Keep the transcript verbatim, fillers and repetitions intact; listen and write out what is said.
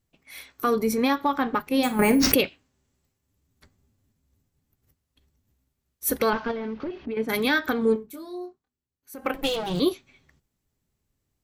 Kalau di sini aku akan pakai yang landscape. Setelah kalian klik, biasanya akan muncul seperti ini.